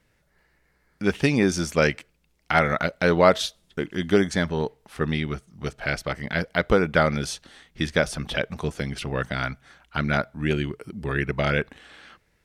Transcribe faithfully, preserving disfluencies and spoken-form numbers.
The thing is, is like, I don't know. I, I watched a, a good example for me with, with pass blocking. I, I put it down as he's got some technical things to work on. I'm not really worried about it.